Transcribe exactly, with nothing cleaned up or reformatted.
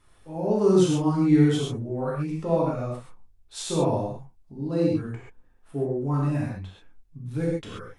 All those long years of war he thought of, saw, labored for one end, victory.